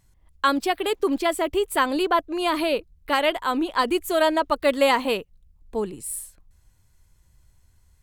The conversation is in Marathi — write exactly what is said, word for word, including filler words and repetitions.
आमच्याकडे तुमच्यासाठी चांगली बातमी आहे, कारण आम्ही आधीच चोरांना पकडले आहे. पोलीस